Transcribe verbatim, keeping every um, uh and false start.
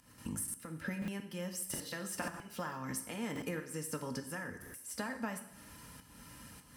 From premium gifts to show-stopping flowers and irresistible desserts. Start by